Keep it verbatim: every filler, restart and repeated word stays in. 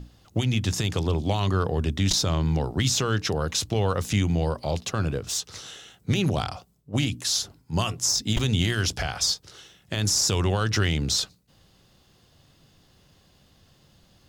We need to think a little longer or to do some more research or explore a few more alternatives. Meanwhile, weeks, months, even years pass, and so do our dreams.